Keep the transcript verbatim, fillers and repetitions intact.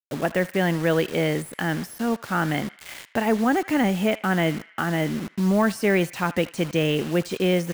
what they're feeling really is um, so common. But I want to kind of hit on a on a more serious topic today, which is the